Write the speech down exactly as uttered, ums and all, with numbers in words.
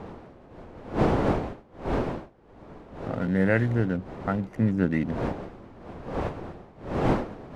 Neler izledim? Hangisini izlediydim?